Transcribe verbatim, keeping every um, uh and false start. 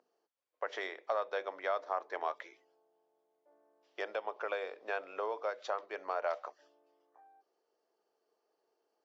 പക്ഷേ അത് അദ്ദേഹം യാഥാർത്ഥ്യമാക്കി. എൻ്റെ മക്കളെ ഞാൻ ലോക ചാമ്പ്യന്മാരാക്കും.